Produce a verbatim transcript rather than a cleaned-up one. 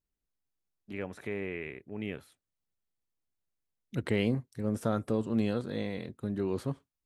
digamos que unidos. Ok, que cuando estaban todos unidos eh, con Yugoso.